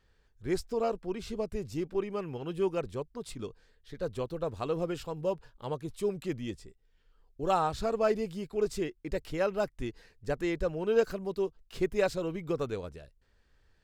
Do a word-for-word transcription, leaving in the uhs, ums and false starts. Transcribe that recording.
রেস্তোরাঁর পরিষেবাতে যে পরিমাণ মনোযোগ আর যত্ন ছিল সেটা যতটা ভালোভাবে সম্ভব আমাকে চমকে দিয়েছে। ওরা আশার বাইরে গিয়ে করেছে এটা খেয়াল রাখতে যাতে এটা মনে রাখার মতো খেতে আসার অভিজ্ঞতা দেওয়া যায়।